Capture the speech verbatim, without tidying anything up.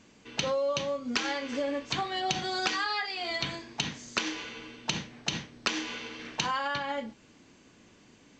Gold mine's gonna tell me where the light is. I